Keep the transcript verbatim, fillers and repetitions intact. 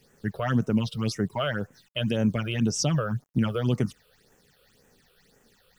requirement that most of us require. And then by the end of summer, you know, they're looking